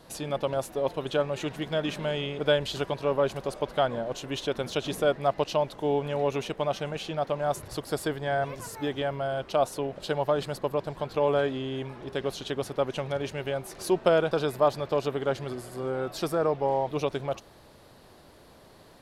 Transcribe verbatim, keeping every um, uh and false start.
Natomiast odpowiedzialność udźwignęliśmy i wydaje mi się, że kontrolowaliśmy to spotkanie. Oczywiście ten trzeci set na początku nie ułożył się po naszej myśli, natomiast sukcesywnie z biegiem czasu przejmowaliśmy z powrotem kontrolę i, i tego trzeciego seta wyciągnęliśmy, więc super. Też jest ważne to, że wygraliśmy z trzy zero, bo dużo tych meczów